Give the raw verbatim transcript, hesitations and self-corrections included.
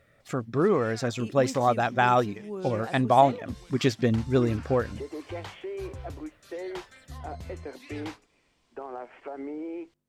for brewers has replaced a lot of that value or and volume, which has been really important.